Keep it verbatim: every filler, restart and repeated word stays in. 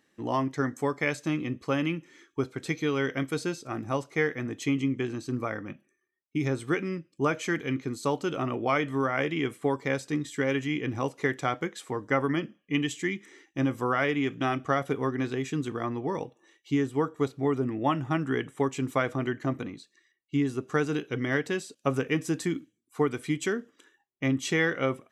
long-term forecasting and planning with particular emphasis on healthcare and the changing business environment. He has written, lectured, and consulted on a wide variety of forecasting, strategy, and healthcare topics for government, industry, and a variety of nonprofit organizations around the world. He has worked with more than one hundred Fortune five hundred companies. He is the President Emeritus of the Institute for the Future and Chair of